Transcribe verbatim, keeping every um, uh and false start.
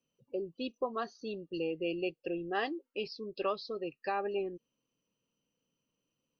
El tipo más simple de electroimán es un trozo de cable enrolado.